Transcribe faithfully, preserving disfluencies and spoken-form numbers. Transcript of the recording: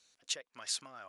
I checked my smile.